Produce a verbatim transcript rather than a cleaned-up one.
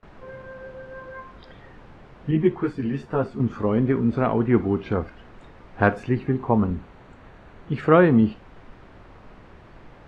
Liebe Cursilistas und Freunde unserer Audiobotschaft, herzlich willkommen. Ich freue mich,